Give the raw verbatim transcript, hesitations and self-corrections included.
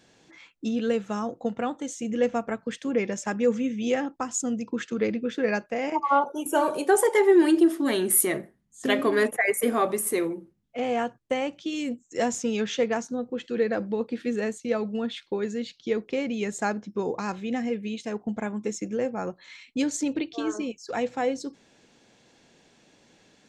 e levar, comprar um tecido e levar para a costureira, sabe? Eu vivia passando de costureira em costureira até, Então, então você teve muita influência para sim, começar esse hobby seu. é, até que, assim, eu chegasse numa costureira boa que fizesse algumas coisas que eu queria, sabe? Tipo, ah, vi na revista, aí eu comprava um tecido e levava. E eu sempre quis isso. Aí faz o